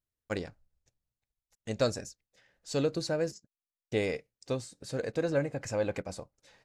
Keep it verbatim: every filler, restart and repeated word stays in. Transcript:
Moría. Entonces, solo tú sabes que tos- so- tú eres la única que sabe lo que pasó.